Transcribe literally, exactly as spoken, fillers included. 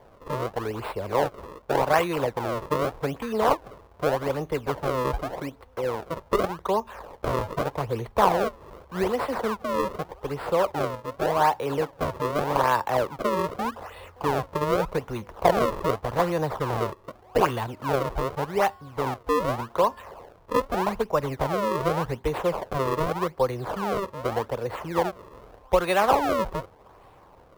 de televisión, ¿no? La radio y la televisión argentina, pero obviamente gozan de un déficit eh, histórico en las arcas del Estado, y en ese sentido se expresó la diputada electa Silvana eh, que escribió este tuit: también que Radio Nacional pela la Defensoría del Público prestan más de cuarenta mil millones de pesos al erario por encima de lo que reciben por grabar